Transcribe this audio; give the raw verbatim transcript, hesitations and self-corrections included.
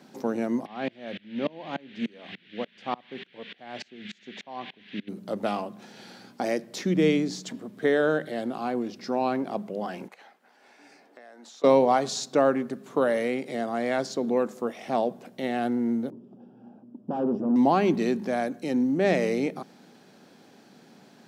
for him, I had no idea what topic or passage to talk with you about. I had two days to prepare, and I was drawing a blank. And so I started to pray, and I asked the Lord for help, and I was reminded that in May,